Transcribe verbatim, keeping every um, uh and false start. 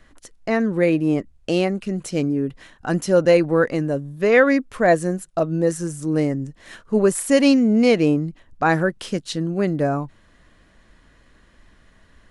and radiant and continued until they were in the very presence of Missus Lynde, who was sitting knitting by her kitchen window.